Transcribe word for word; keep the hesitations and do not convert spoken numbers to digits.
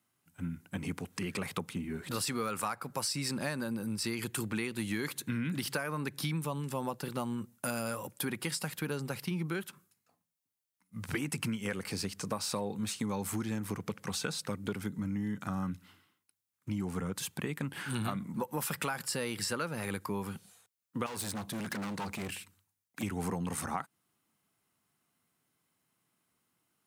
een, een hypotheek legt op je jeugd. Dat zien we wel vaak op assisen. Hè? Een, een zeer getroubleerde jeugd. Mm-hmm. Ligt daar dan de kiem van, van wat er dan uh, op tweede kerstdag twintig achttien gebeurt? Weet ik niet, eerlijk gezegd. Dat zal misschien wel voer zijn voor op het proces. Daar durf ik me nu uh, niet over uit te spreken. Mm-hmm. Um, wat, wat verklaart zij hier zelf eigenlijk over? Wel, ze is natuurlijk een aantal keer hierover ondervraagd.